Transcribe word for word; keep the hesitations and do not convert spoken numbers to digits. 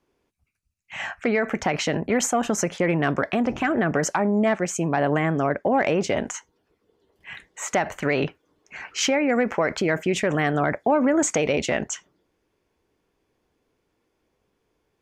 For your protection, your social security number and account numbers are never seen by the landlord or agent. Step three, share your report to your future landlord or real estate agent.